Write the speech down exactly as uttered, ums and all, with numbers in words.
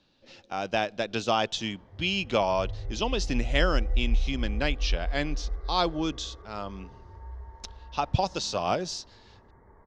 Uh, that, that desire to be God is almost inherent in human nature. And I would um, hypothesize